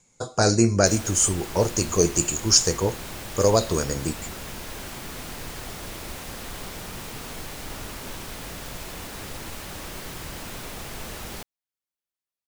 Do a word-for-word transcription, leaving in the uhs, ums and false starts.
Baldin badituzu hortik goitik ikusteko, probatu hemendik.